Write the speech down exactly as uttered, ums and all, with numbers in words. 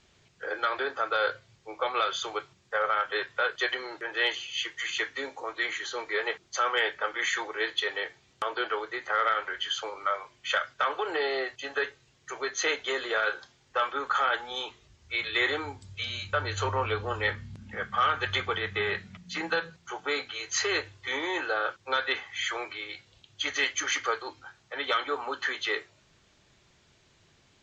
Nangde Tanda Kamla Subat Tarade, Jedim Ship Shipin condition Gene, Same Tambi Sugar Gene, Nangde Rodi Taran Regison Nang Shap. Tambune Jinda Jugetse Gelia, Tambu Kani, Lerim, the Tamisoro Legone, Pan the Tipore de Jinda Jubegi, Tse, Dula, Nadi Shungi, Jite Jushipadu, and Yango Mutwije.